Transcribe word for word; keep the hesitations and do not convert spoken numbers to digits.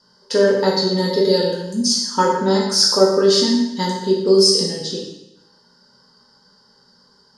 at United Airlines, Hartmax Corporation, and People's Energy.